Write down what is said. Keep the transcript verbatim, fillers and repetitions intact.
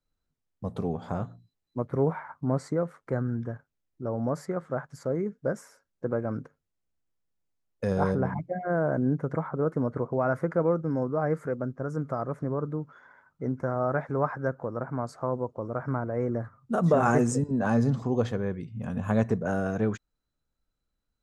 مطروح ها. مطروح مصيف جامدة. لو مصيف رايح تصيف بس تبقى جامدة. أحلى أه. حاجة إن أنت تروحها دلوقتي مطروح. وعلى فكرة برضو الموضوع هيفرق بقى، أنت لازم تعرفني برضو أنت رايح لوحدك ولا رايح مع أصحابك ولا رايح مع العيلة، لا بقى، عشان تفرق. عايزين عايزين خروجه شبابي، يعني حاجه تبقى روش.